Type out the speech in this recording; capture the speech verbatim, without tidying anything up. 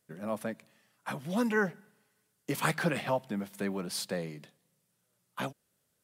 And I'll think, I wonder if I could have helped them if they would have stayed.